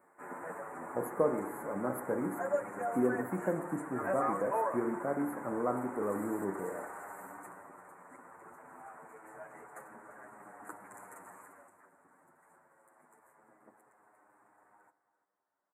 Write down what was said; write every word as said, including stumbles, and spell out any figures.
Els codis amb asterisc identifiquen tipus d'hàbitats prioritaris en l'àmbit de la Unió Europea.